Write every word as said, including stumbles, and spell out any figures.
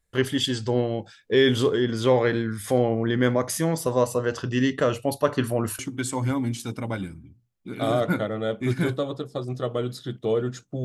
réfléchissent dans et ils, ils- genre ils font les mêmes actions, ça va, ça va être délicat. Je pense pas qu'ils vont le Acho faire. que o pessoal realmente está trabalhando. Ah, cara, na época que eu tava fazendo trabalho de escritório, tipo,